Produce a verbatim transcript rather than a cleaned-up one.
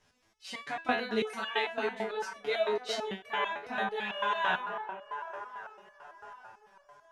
Tinha capa da Alex Live, onde você deu, tinha capa da...